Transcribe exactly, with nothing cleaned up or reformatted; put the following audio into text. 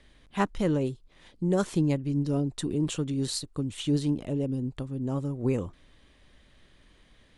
Happily, nothing had been done to introduce the confusing element of another will.